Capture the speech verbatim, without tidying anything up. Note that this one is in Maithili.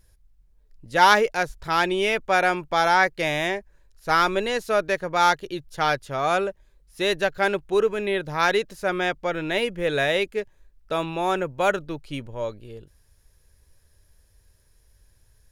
जाहि स्थानीय परम्पराकेँ सामनेसँ देखबाक इच्छा छल से जखन पूर्वनिर्धारित समय पर नहि भेलैक तँ मन बड़ दुखी भऽ गेल।